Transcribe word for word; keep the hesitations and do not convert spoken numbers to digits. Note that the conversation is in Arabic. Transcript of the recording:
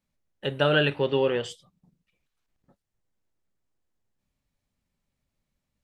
الدولة الإكوادور يا اسطى.